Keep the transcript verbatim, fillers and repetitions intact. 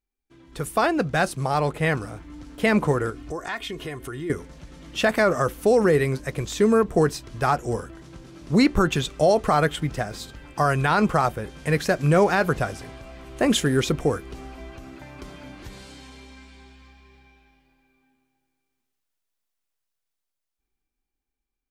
To find the best model camera, camcorder, or action cam for you, check out our full ratings at consumer reports dot org. We purchase all products we test, are a nonprofit, and accept no advertising. Thanks for your support.